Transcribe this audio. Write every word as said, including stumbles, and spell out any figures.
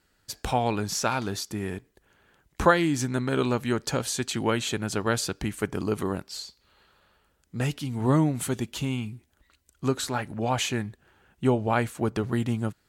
as Paul and Silas did. Praise in the middle of your tough situation as a recipe for deliverance. Making room for the King looks like washing your wife with the reading of